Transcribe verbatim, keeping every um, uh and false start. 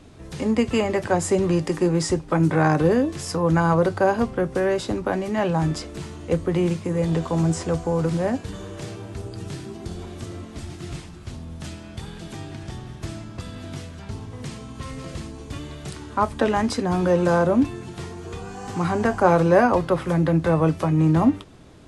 இன்றைக்கு என் கசின் வீட்டுக்கு விசிட் பண்ணுறாரு. ஸோ நான் அவருக்காக ப்ரிப்பரேஷன் பண்ணின லஞ்ச் எப்படி இருக்குதுன்னு கமெண்ட்ஸில் போடுங்க. ஆஃப்டர் லஞ்ச் நாங்கள் எல்லோரும் மஹந்தா காரில் அவுட் ஆஃப் லண்டன் ட்ராவல் பண்ணினோம்.